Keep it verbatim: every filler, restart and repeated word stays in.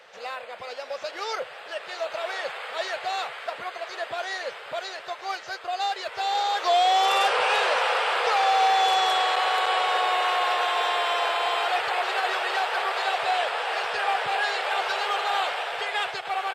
Larga para Jan Bosellur, le queda otra vez, ahí está, la pelota la tiene Paredes, Paredes tocó el centro al área, está, ¡gol! ¡Gol! Extraordinario, brillante, brillante, Esteban Paredes, grande de verdad, llegaste para